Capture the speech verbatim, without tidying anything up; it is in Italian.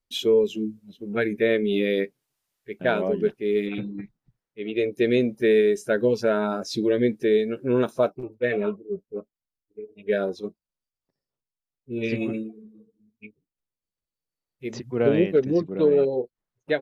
su, su vari temi e Eh, peccato voglia. perché evidentemente sta cosa sicuramente no- non ha fatto bene al gruppo in ogni caso. Sicur- E, e comunque è sicuramente, sicuramente. molto,